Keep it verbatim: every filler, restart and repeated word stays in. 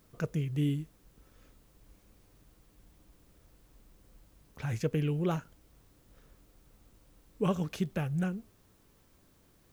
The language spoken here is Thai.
ปกติดีใครจะไปรู้ล่ะว่าเขาคิดแบบนั้น